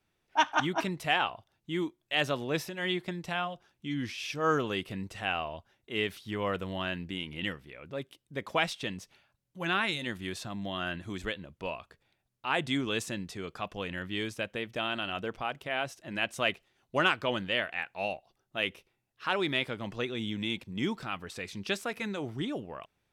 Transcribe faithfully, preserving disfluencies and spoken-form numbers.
You can tell. You, as a listener, you can tell. You surely can tell if you're the one being interviewed. Like the questions, when I interview someone who's written a book, I do listen to a couple interviews that they've done on other podcasts, and that's like, we're not going there at all. Like, how do we make a completely unique new conversation, just like in the real world?